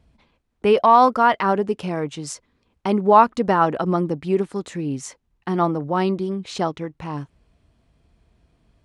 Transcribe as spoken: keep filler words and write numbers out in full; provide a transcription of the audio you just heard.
They all got out of the carriages and walked about among the beautiful trees and on the winding, sheltered path.